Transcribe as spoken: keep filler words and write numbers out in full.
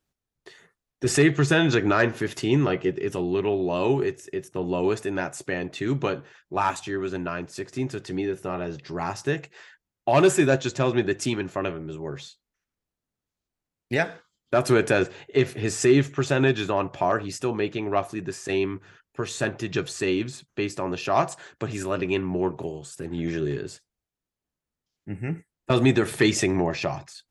The save percentage, like nine fifteen, like it, it's a little low. It's it's the lowest in that span too, but last year was a nine sixteen. So to me, that's not as drastic. Honestly, that just tells me the team in front of him is worse. Yeah, that's what it says. If his save percentage is on par, he's still making roughly the same percentage of saves based on the shots, but he's letting in more goals than he usually is. Mm-hmm. Tells me they're facing more shots.